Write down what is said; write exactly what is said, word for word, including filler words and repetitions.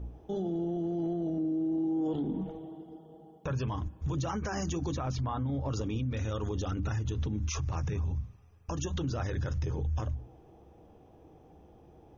तर्जुमा, वो जानता है जो कुछ आसमानों और जमीन में है, और वो जानता है जो तुम छुपाते हो और जो तुम जाहिर करते हो, और